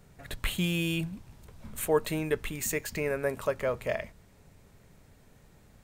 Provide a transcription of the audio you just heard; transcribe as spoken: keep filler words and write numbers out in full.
P fourteen to P sixteen and then click OK.